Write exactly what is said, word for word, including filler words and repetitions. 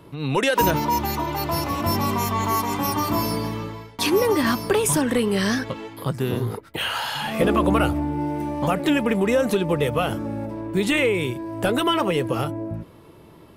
முடியாதுங்க. என்னங்க அப்படியே சொல்றீங்க? அது என்னப்பா குமரா, பட்டுல இப்படி முடியாதுன்னு சொல்லி போட்டேப்பா. விஜய் தங்கமான பையப்பா.